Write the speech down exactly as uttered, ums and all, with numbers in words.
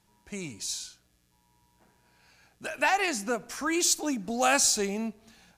peace. Th- that is the priestly blessing